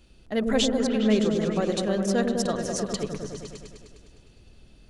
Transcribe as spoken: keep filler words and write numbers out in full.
An impression has been made on him by the turn circumstances have taken.